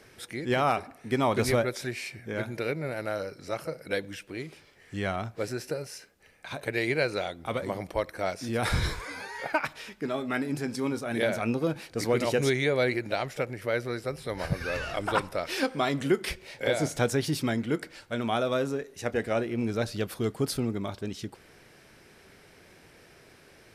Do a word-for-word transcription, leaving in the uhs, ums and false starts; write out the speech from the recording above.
Es geht. Ja, genau. Ich bin das hier war, plötzlich ja. mittendrin in einer Sache, in einem Gespräch. Ja. Was ist das? Kann ja jeder sagen. Aber mach einen Podcast. Ja. Genau, meine Intention ist eine ja. ganz andere. Das ich wollte bin ich auch jetzt nur hier, weil ich in Darmstadt nicht weiß, was ich sonst noch machen soll am Sonntag. Mein Glück, das ja. ist tatsächlich mein Glück, weil normalerweise, ich habe ja gerade eben gesagt, ich habe früher Kurzfilme gemacht, wenn ich hier